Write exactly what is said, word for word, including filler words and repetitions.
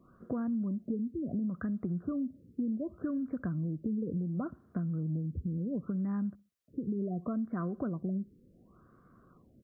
Quan muốn tiến thiện lên một căn tính chung, nhìn ghét chung cho cả người Tinh Lệ miền Bắc và người Mường Thế ở phương Nam. Chị đều là con cháu của Lạc Long.